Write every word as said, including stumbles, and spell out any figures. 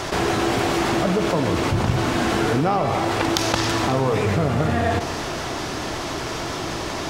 At the forward. And now, I work.